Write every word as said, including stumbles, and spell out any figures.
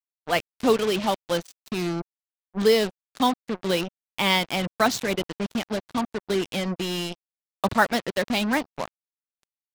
like totally helpless to live comfortably and, and frustrated that they can't live comfortably in the apartment that they're paying rent for.